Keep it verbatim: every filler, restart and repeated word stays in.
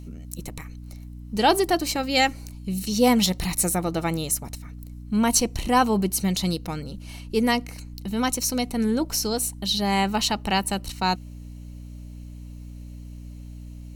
itp. Drodzy tatusiowie, wiem, że praca zawodowa nie jest łatwa. Macie prawo być zmęczeni po niej. Jednak wy macie w sumie ten luksus, że wasza praca trwa